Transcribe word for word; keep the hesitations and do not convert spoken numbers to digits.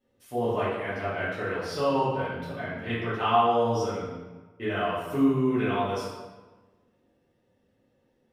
full of like antibacterial soap and and paper towels and you know food and all this